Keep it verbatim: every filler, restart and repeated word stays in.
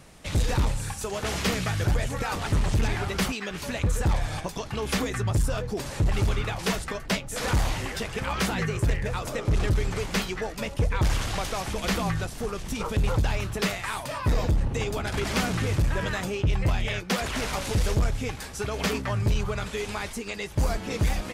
So I don't care about the rest out. I can fly with the team and flex out. I've got no squares in my circle. Anybody that was got X'd out. Check it outside, they step it out. Step in the ring with me, you won't make it out. My dog's got a dog that's full of teeth and he's dying to let it out. From day one I've been working. Them and I hating but it ain't working. I put the work in, so don't hate on me when I'm doing my thing and it's working.